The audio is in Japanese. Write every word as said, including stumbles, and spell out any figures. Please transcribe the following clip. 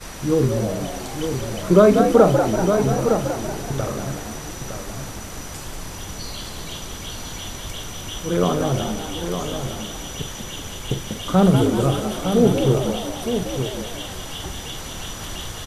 夜のフライトプラン、フライトプランだからね。これは何だ、これは何だ。彼女が飛行機を、飛行機を